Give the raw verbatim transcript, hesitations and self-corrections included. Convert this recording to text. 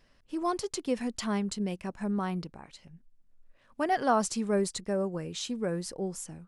He wanted to give her time to make up her mind about him. When at last he rose to go away, she rose also.